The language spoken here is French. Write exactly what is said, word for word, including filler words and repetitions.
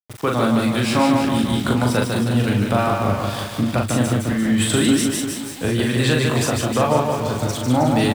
Fois dans la musique de chambre, il, il commence à tenir une part, une partie un peu plus soliste. Euh, il y avait déjà des concerts baroques pour cet instrument, mais